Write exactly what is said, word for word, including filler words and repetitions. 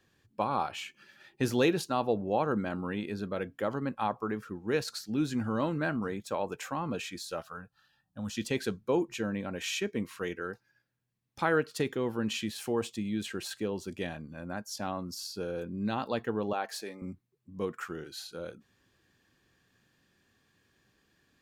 Bosch. His latest novel, Water Memory, is about a government operative who risks losing her own memory to all the trauma she suffered. And when she takes a boat journey on a shipping freighter, pirates take over and she's forced to use her skills again. And that sounds uh, not like a relaxing boat cruise. Uh,